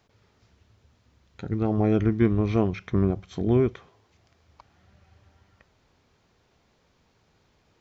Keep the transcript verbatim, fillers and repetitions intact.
Когда моя любимая женушка меня поцелует.